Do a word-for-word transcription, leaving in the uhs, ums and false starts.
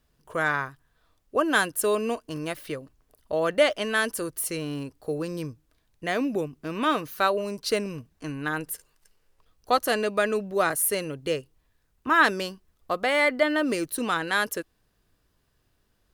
koraa. Wo nantew no nyɛ few. Ɔwɔ dɛ ɛnantew tee kɔ w'enyim, na mbom mma mfa wo nkyɛn mu nnantew. Kɔtɔ ne ba no buaa se no dɛ, Maame, ɔbɛyɛ dɛn na metum anantew